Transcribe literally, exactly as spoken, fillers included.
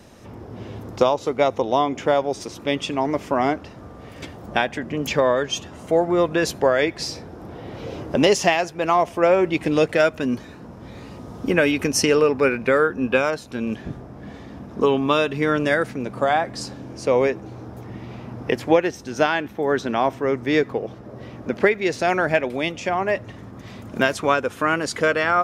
It's also got the long travel suspension on the front, nitrogen charged, four-wheel disc brakes. And this has been off-road. You can look up and, you know, you can see a little bit of dirt and dust and a little mud here and there from the cracks. So it it's what it's designed for, as an off-road vehicle. The previous owner had a winch on it, and that's why the front is cut out.